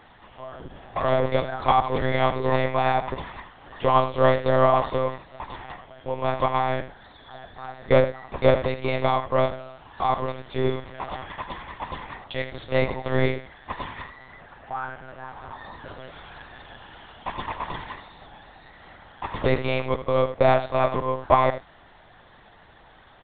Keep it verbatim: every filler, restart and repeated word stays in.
Crazy coffee on the left. John's right there also. Woman behind. Good, good thinking out front. Off room two. Chicken snake three. Big game with the best level five.